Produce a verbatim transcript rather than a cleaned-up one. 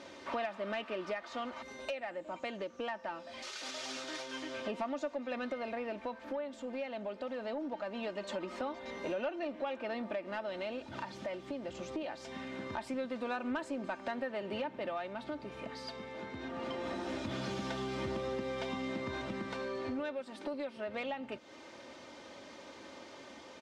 fue las de Michael Jackson, era de papel de plata. El famoso complemento del rey del pop fue en su día el envoltorio de un bocadillo de chorizo, el olor del cual quedó impregnado en él hasta el fin de sus días. Ha sido el titular más impactante del día, pero hay más noticias. Nuevos estudios revelan que